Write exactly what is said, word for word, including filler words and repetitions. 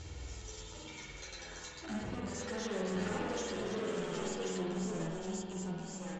Скажи, это правда, что ты выпустишь из обезьян?